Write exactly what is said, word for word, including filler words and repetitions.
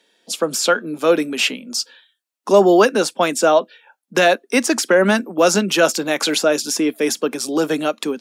from certain voting machines. Global Witness points out that its experiment wasn't just an exercise to see if Facebook is living up to its